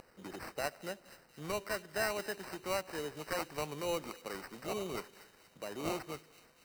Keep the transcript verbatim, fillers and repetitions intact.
бестактно, но когда вот эта ситуация возникает во многих произведениях, болезнь,